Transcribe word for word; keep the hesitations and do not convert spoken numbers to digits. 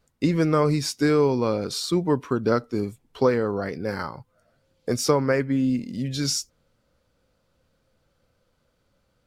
even though he's still a super productive player right now. And so maybe you just